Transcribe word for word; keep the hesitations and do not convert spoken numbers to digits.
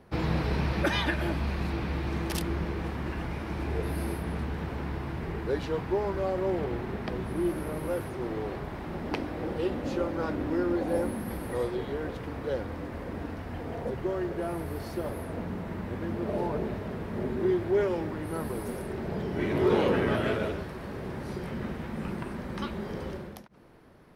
They shall grow not old, as even unless grow old. Age shall not weary them, nor the years condemn. The going down of the sun, and in the morning, we will remember them. We will remember them.